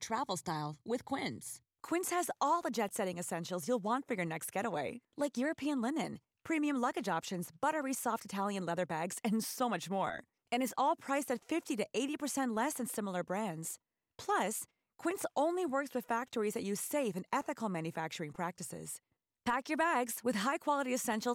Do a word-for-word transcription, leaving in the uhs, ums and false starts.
travel style with Quince. Quince has all the jet-setting essentials you'll want for your next getaway, like European linen, premium luggage options, buttery soft Italian leather bags, and so much more. And is all priced at fifty to eighty percent less than similar brands. Plus, Quince only works with factories that use safe and ethical manufacturing practices. Pack your bags with high-quality essentials